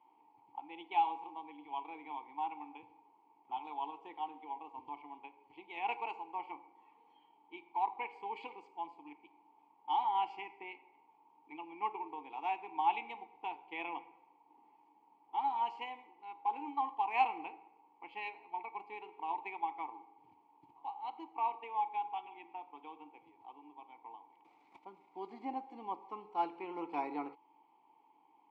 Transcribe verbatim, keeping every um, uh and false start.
അന്ന് എനിക്ക് അവസരം തന്നിൽ എനിക്ക് വളരെയധികം അഭിമാനമുണ്ട്. താങ്കളെ വളർച്ചയെ കാണാൻ എനിക്ക് വളരെ സന്തോഷമുണ്ട്. പക്ഷെ എനിക്ക് ഏറെക്കുറെ സന്തോഷം ഈ കോർപ്പറേറ്റ് സോഷ്യൽ റെസ്പോൺസിബിലിറ്റി ആ ആശയത്തെ നിങ്ങൾ മുന്നോട്ട് കൊണ്ടുവന്നില്ല. അതായത് മാലിന്യമുക്ത കേരളം, ആ ആശയം പലരും നമ്മൾ പറയാറുണ്ട്, പക്ഷേ വളരെ കുറച്ച് പേര് അത് പ്രാവർത്തികമാക്കാറുള്ളൂ. അപ്പോൾ അത് പ്രാവർത്തികമാക്കാൻ താങ്കൾക്ക് എന്താ പ്രചോദനം തരുന്നത്? അതൊന്ന് പറഞ്ഞാൽ കൊള്ളാം. പൊതുജനത്തിന് മൊത്തം താല്പര്യമുള്ള ഒരു കാര്യമാണ്.